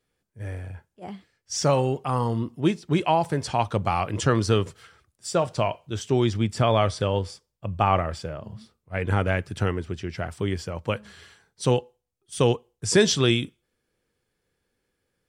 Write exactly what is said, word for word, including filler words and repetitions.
Yeah. Yeah. So um, we we often talk about, in terms of self-talk, the stories we tell ourselves about ourselves, right? And how that determines what you attract for yourself. But so so essentially,